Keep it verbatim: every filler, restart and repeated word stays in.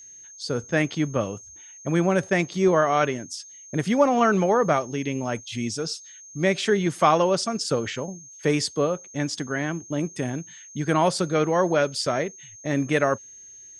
So thank you both. And we want to thank you, our audience. And if you want to learn more about leading like Jesus, make sure you follow us on social, Facebook, Instagram, LinkedIn. You can also go to our website and get our